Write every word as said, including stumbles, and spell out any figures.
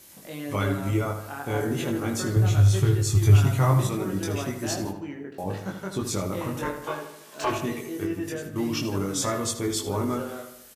weil wir äh, nicht ein einzelmenschliches Feld zur Technik haben, sondern die Technik ist immer Ort sozialer Kontakt. Technik, äh, technologischen oder Cyberspace-Räume